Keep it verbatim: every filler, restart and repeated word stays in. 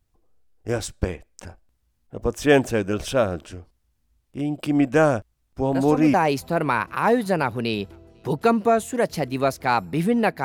e aspetta. La pazienza è del saggio. Inchimità può morire. समुदाय स्तरमा आयोजना हुने भूकम्प सुरक्षा दिवसका विभिन्न